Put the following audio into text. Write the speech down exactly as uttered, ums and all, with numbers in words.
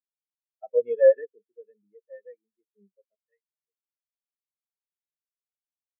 Japoniera ere, kulturaren bilakaera eginkizun inportantea izan zen.